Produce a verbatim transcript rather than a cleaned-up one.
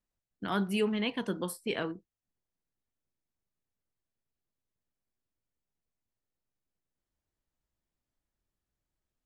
نقضي يوم هناك هتتبسطي قوي.